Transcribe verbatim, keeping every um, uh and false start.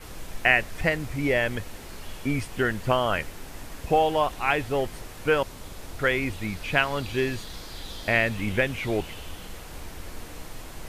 at ten p.m. Eastern Time. Paula Eiselt's film portrays the challenges and eventual